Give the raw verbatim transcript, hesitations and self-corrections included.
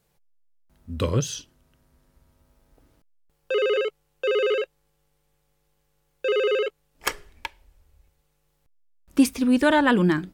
Dos. Distribuidora La Luna.